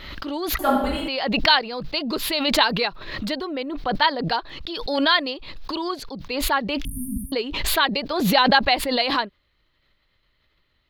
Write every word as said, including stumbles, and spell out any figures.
Cruise company ਦੇ ਅਧਿਕਾਰੀਆਂ ਉੱਤੇ ਗੁੱਸੇ ਵਿੱਚ ਆ ਗਿਆ ਜਦੋਂ ਮੈਨੂੰ ਪਤਾ ਲੱਗਾ ਕਿ ਉਨ੍ਹਾਂ ਨੇ ਕਰੂਜ਼ ਉੱਤੇ ਸਾਡੇ ਲਈ ਸਾਡੇ ਤੋਂ ਜ਼ਿਆਦਾ ਪੈਸੇ ਲਏ ਹਨ।